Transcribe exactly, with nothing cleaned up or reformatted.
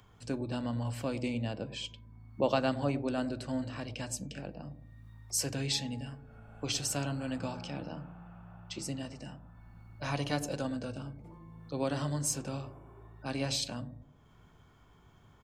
گفته بودم اما فایده ای نداشت. با قدم‌های بلند و تند حرکت می‌کردم. صدایی شنیدم. پشت سرم رو نگاه کردم. چیزی ندیدم. به حرکت ادامه دادم. دوباره همان صدا. برگشتم.